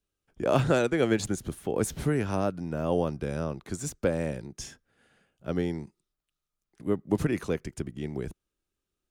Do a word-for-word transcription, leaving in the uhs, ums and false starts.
Yeah, I think I mentioned this before. It's pretty hard to nail one down because this band, I mean, we're we're pretty eclectic to begin with.